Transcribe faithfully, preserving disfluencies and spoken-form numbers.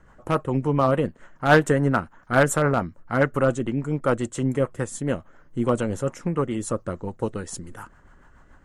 파 동부마을인 알-제니나, 알-살람, 알-브라질 인근까지 진격했으며 이 과정에서 충돌이 있었다고 보도했습니다.